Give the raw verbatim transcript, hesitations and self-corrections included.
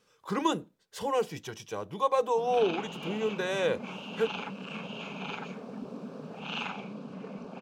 그러면 서운할 수 있죠, 진짜. 누가 봐도 우리 동료인데